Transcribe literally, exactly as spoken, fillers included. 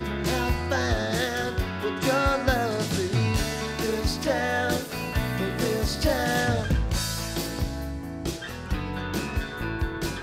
I'll find what your love is. This town, this town.